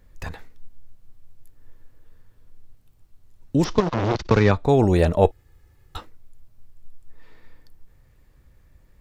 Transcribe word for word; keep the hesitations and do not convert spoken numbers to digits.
Uskonnon historia koulujen oppina.